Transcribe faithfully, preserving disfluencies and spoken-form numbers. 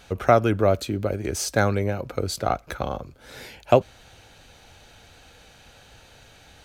But proudly brought to you by the astounding outpost dot com. Help